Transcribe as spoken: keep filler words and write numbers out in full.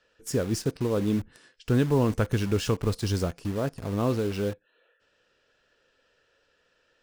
a vysvetľovaním, že to nebolo len také, že došiel proste, že zakývať, ale naozaj, že